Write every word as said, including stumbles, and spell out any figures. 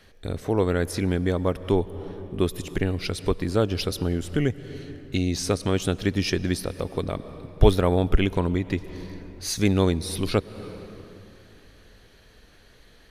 followera i cilj mi je bio bar to dostići prije nego što spot izađe, što smo i uspjeli. I sad smo već na tri tisuće dvjesto, tako da pozdrav ovom prilikom u biti svim novim slušateljima.